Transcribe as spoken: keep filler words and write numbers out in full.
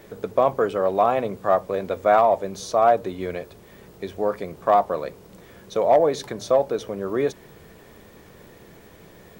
that the bumpers are aligning properly and the valve inside the unit is working properly. So always consult this when you're re